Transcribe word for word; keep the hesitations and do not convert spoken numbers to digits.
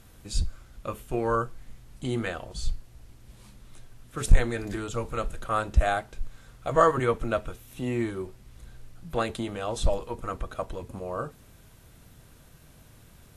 of four emails. First thing I'm going to do is open up the contact. I've already opened up a few blank emails, so I'll open up a couple of more.